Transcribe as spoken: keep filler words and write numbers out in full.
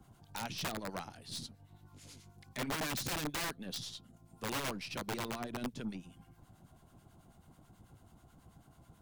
I shall arise. And when I sit in darkness, the Lord shall be a light unto me.